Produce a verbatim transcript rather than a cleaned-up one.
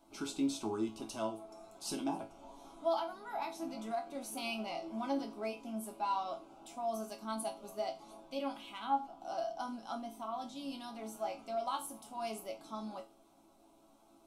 interesting story to tell cinematic. Well, I remember actually the director saying that one of the great things about Trolls as a concept was that they don't have a, a, a mythology. You know, there's like, there are lots of toys that come with